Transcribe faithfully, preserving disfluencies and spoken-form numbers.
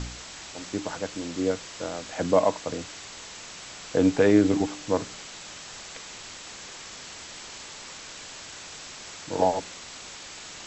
تنطيط وحاجات من ديت آه، بحبها اكتر يعني. انت ايه ظروفك برضه؟ رعب.